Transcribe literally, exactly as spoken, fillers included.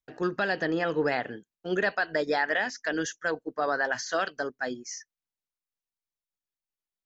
La culpa la tenia el govern, un grapat de lladres que no es preocupava de la sort del país.